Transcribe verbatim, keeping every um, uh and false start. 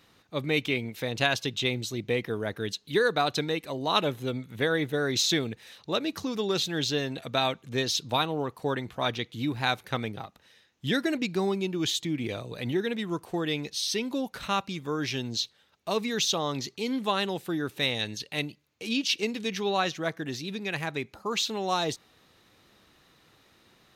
of making fantastic James Lee Baker records. You're about to make a lot of them very, very soon. Let me clue the listeners in about this vinyl recording project you have coming up. You're going to be going into a studio and you're going to be recording single copy versions of your songs in vinyl for your fans, and each individualized record is even going to have a personalized